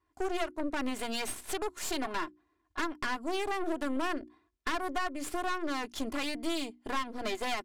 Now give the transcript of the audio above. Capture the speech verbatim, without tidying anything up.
कुरियार कम्पानिजों एसेबो खुसि नङा आं आगुयै रां होदोंमोन आरो दा बिसोर आंनो खिन्थायोदि रां होनाय जायाखै